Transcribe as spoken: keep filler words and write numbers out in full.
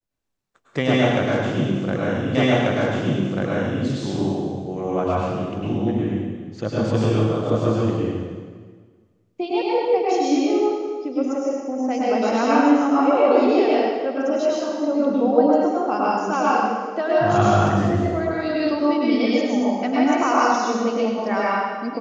Tem aplicativo para tem aplicativo para isso, ou eu acho no YouTube. Se aconselha a fazer o quê? Tem aplicativo que você consegue baixar, mas a maioria, para você achar um conteúdo bom, eles estão tapados, sabe? Então eu acho que se você for no YouTube mesmo, é mais fácil de você encontrar um